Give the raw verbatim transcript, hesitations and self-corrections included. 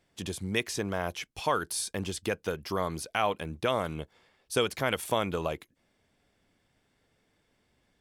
to just mix and match parts and just get the drums out and done. So it's kind of fun to like